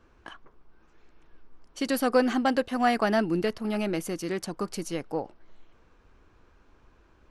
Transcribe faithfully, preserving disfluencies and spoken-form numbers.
시 주석은 한반도 평화에 관한 문 대통령의 메시지를 적극 지지했고